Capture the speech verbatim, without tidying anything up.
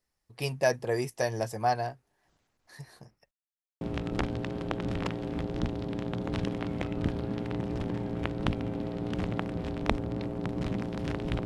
quinta entrevista en la semana.